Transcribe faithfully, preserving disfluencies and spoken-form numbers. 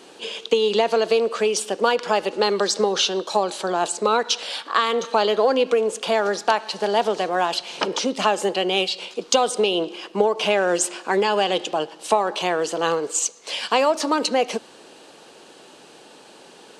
the level of increase that my private member's motion called for last March, and while it only brings carers back to the level they were at in two thousand eight, it does mean more carers are now eligible for a carers allowance. I also want to make a